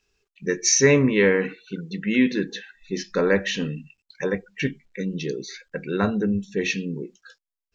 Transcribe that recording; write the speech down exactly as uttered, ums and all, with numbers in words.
That same year he debuted his collection "Electric Angels" at London Fashion Week.